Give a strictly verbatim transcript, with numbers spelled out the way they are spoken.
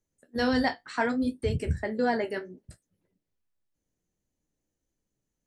لا لا، حرام يتاكل، خلوه على جنب.